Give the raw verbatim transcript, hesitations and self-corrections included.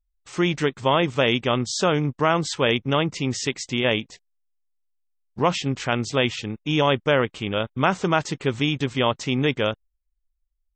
Friedrich V. Vague und Sohn Braunschweig nineteen sixty-eight. Russian translation, E I Berekina, Mathematika v devyati Niger.